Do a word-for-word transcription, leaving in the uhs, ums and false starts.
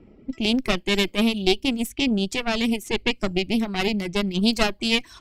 clean करते रहते हैं, लेकिन इसके नीचे वाले हिस्से पे कभी भी हमारी नज़र नहीं जाती है